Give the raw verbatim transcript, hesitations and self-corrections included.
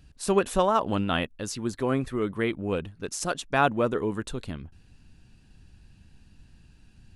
So it fell out one night as he was going through a great wood that such bad weather overtook him.